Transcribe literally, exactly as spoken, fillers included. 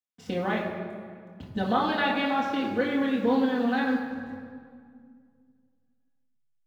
shit, right? The moment I get my shit really, really booming in Atlanta,